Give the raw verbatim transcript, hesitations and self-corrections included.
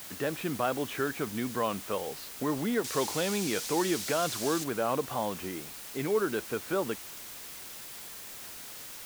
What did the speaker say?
Redemption Bible Church of New Braunfels, where we are proclaiming the authority of God's Word without apology, in order to fulfill the